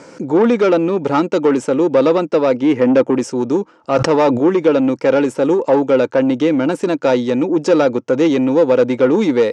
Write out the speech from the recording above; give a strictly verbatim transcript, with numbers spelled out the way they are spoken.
ಗೂಳಿಗಳನ್ನು ಭ್ರಾಂತಗೊಳಿಸಲು ಬಲವಂತವಾಗಿ ಹೆಂಡ ಕುಡಿಸುವುದು ಅಥವಾ ಗೂಳಿಗಳನ್ನು ಕೆರಳಿಸಲು ಅವುಗಳ ಕಣ್ಣಿಗೆ ಮೆಣಸಿನಕಾಯಿಯನ್ನು ಉಜ್ಜಲಾಗುತ್ತದೆ ಎನ್ನುವ ವರದಿಗಳೂ ಇವೆ.